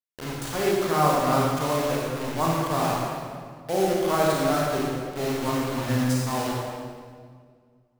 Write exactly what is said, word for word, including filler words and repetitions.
The entire crowd now joined in one cry. All the cries united brought one immense hour.